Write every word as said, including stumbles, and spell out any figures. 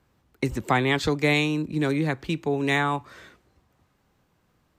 Is the financial gain? You know, you have people now